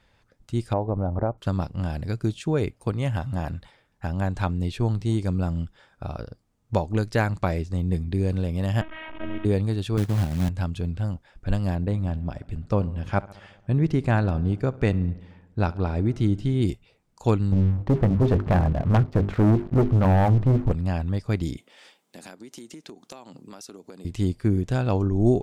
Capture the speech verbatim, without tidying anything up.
ที่เขากำลังรับสมัครงานก็คือช่วยคนนี้หางานหางานทำในช่วงที่กำลังเอ่อบอกเลิกจ้างไปในหนึ่งเดือนอะไรเงี้ยนะฮะเดือนก็จะช่วยเขาหางานทำจนทั้งพนักงานได้งานใหม่เป็นต้นนะครับเพราะฉะนั้นวิธีการเหล่านี้ก็เป็นหลากหลายวิธีที่คนที่เป็นผู้จัดการอ่ะมักจะ treat ลูกน้องที่ผลงานไม่ค่อยดีนะครับวิธีที่ถูกต้องมาสรุปกันอีกทีคือถ้าเรารู้